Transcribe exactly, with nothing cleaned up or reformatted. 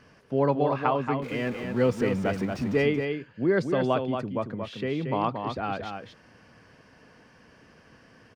affordable housing and real estate investing. Today, we are so lucky to welcome Shay Mock. Uh,